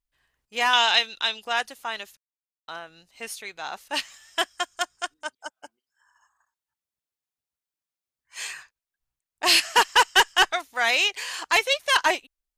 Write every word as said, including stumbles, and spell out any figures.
Yeah, I'm I'm glad to find a f- um history buff. Right? I think that I